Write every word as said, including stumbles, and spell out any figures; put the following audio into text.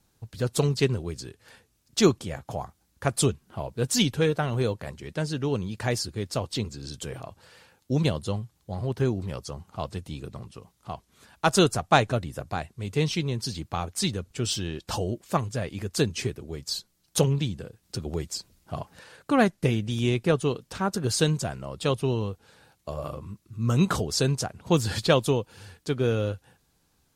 比较中间的位置，就给他看较准。好，自己推当然会有感觉，但是如果你一开始可以照镜子是最好。五秒钟往后推五秒钟，好，这第一个动作。好啊，这咋拜到底咋拜？每天训练自己，把自己的就是头放在一个正确的位置，中立的这个位置。好，过来第二个叫做它这个伸展哦，叫做呃门口伸展，或者叫做这个